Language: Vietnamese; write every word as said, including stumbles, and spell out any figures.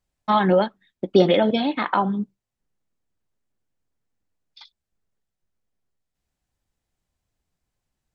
Ngon nữa. Thì tiền để đâu cho hết hả ông?